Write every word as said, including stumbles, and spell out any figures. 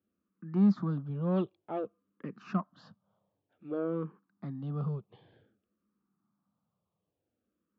These will be rolled out at shops, malls and neighbourhood